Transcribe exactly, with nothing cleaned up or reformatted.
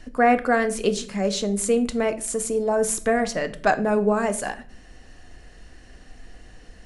Gradgrind's education seemed to make Sissy low-spirited but no wiser.